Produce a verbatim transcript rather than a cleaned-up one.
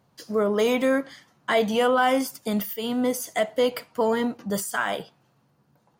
were later idealized in famous epic poem "The Sigh".